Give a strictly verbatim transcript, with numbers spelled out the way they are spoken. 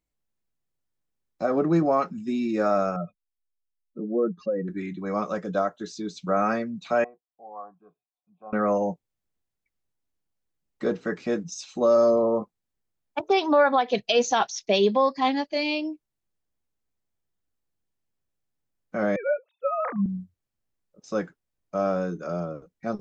How would we want the uh, the wordplay to be? Do we want like a Doctor Seuss rhyme type, or just general good for kids flow? I think more of like an Aesop's fable kind of thing. All right, that's um, that's like uh, uh, Hansel